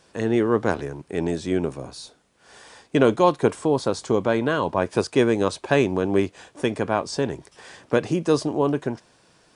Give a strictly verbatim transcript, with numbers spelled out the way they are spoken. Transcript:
any rebellion in his universe. You know, God could force us to obey now by just giving us pain when we think about sinning. But he doesn't want to control